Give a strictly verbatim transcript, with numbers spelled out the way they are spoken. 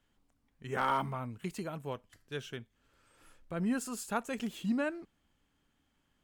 Ja, Mann, richtige Antwort. Sehr schön. Bei mir ist es tatsächlich He-Man.